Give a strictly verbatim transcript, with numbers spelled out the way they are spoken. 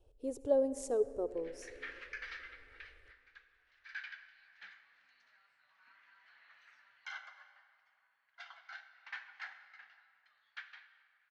He's blowing soap bubbles.